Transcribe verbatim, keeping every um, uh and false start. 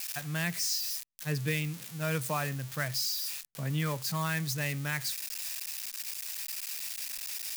that Max has been notified in the press by New York Times, named Max